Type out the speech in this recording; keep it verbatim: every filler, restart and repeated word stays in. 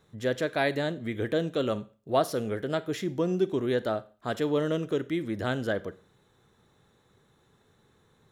ज्याच्या कायद्यांत विघटन कलम वा संघटना कशी बंद करूं येता हाचें वर्णन करपी विधान जाय पडटा.